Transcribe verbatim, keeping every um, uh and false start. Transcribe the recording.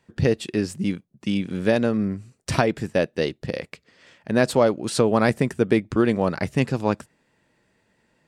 pitch is the the venom type that they pick. And that's why, so when I think of the big brooding one, I think of like